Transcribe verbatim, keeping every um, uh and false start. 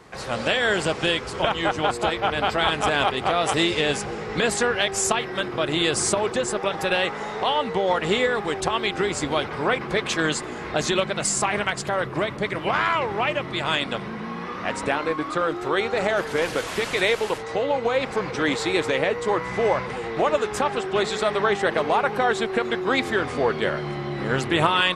And there's a big unusual statement in Trans Am, because he is Mister Excitement, but he is so disciplined today. On board here with Tommy Dreese. What great pictures as you look at the Cytomax car. Greg Pickett, wow, right up behind him. That's down into turn three, the hairpin, but Pickett able to pull away from Dreese as they head toward four. One of the toughest places on the racetrack. A lot of cars have come to grief here in four, Derek. Here's behind.